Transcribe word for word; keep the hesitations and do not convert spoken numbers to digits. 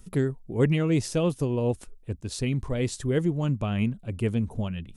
baker ordinarily sells the loaf at the same price to everyone buying a given quantity.